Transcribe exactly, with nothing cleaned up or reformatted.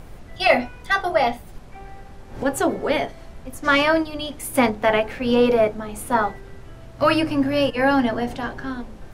Here, have a whiff. What's a whiff? It's my own unique scent that I created myself. Or you can create your own at whiff dot com.